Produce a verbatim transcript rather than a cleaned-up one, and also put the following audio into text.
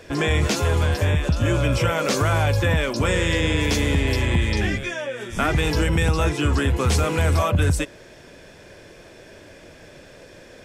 Me, you've been trying to ride that wave. I've been dreaming luxury, but something that's hard to see.